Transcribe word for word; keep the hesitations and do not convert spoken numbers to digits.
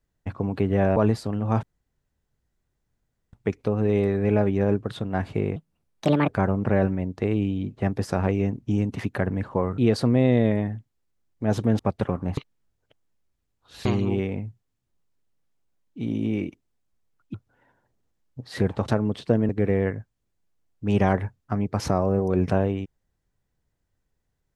Es como que ya cuáles son los aspectos de, de la vida del personaje que le marcaron realmente y ya empezás a iden- identificar mejor. Y eso me, me hace pensar patrones. Ujú. Sí, y cierto, estar mucho también querer mirar a mi pasado de vuelta y